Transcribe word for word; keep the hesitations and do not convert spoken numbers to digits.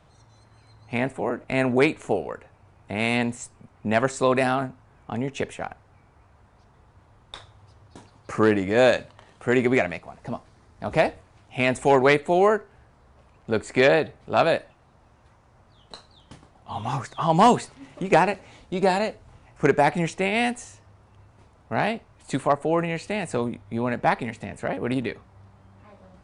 hand forward, and weight forward. And never slow down on your chip shot. Pretty good. Pretty good. We got to make one. Come on. Okay? Hands forward, weight forward. Looks good. Love it. Almost. Almost. You got it. You got it. Put it back in your stance. Right? It's too far forward in your stance, so you want it back in your stance, right? What do you do?